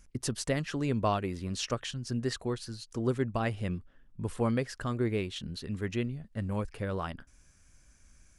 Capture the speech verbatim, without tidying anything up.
It substantially embodies the instructions and discourses delivered by him before mixed congregations in Virginia and North Carolina.